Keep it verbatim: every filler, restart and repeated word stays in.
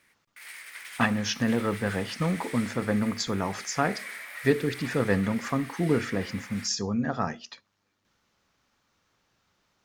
Eine schnellere Berechnung und Verwendung zur Laufzeit wird durch die Verwendung von Kugelflächenfunktionen erreicht.